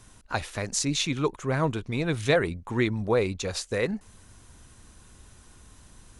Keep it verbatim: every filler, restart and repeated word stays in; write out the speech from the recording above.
I fancy she looked round at me in a very grim way just then.